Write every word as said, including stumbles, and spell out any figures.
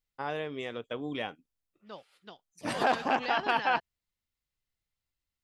Madre mía, lo está googleando. No, no, no, no he googleado nada.